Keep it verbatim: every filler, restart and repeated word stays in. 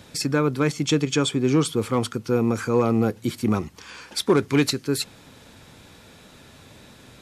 си дават двайсет и четири часови дежурства в ромската махала на Ихтиман. Според полицията